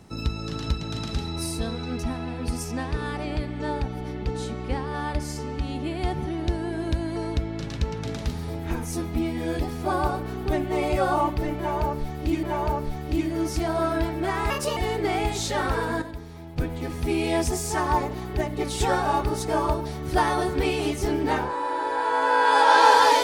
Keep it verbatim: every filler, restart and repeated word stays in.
Sometimes it's not enough, but you gotta see it through. Hearts are beautiful when they open up, you know, use your imagination. Put your fears aside, let your troubles go, fly with me tonight.